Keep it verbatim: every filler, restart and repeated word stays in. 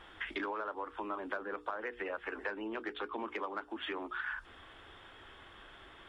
Y luego la labor fundamental de los padres es hacer ver al niño que esto es como el que va a una excursión.